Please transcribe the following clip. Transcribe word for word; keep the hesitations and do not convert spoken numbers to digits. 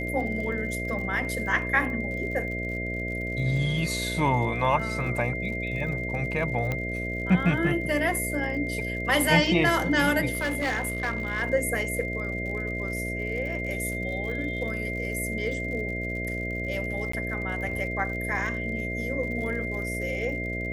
com molho de tomate na carne moída? Isso! Nossa, você não tá entendendo como que é bom. Ah, interessante. Mas aí na, na hora de fazer as camadas, aí você põe o molho, você, esse molho, e põe esse mesmo, é uma outra camada que é com a carne e o molho rosé.